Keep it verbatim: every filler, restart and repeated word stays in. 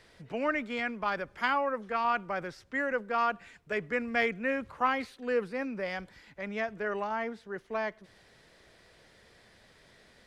born again by the power of God, by the Spirit of God. They've been made new. Christ lives in them, and yet their lives reflect